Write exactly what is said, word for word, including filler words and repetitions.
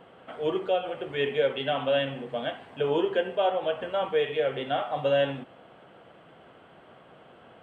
ஒரு கால் மட்டும் போயிருக்கு அப்படின்னா ஐம்பதாயிரம் கொடுப்பாங்க. இல்லை ஒரு கண் பார்வை மட்டும்தான் போயிருக்கு அப்படின்னா ஐம்பதாயிரம்